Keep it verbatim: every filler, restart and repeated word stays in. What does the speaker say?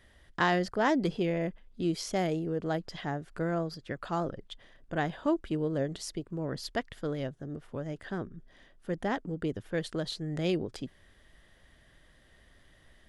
I was glad to hear you say you would like to have girls at your college, but I hope you will learn to speak more respectfully of them before they come, for that will be the first lesson they will teach.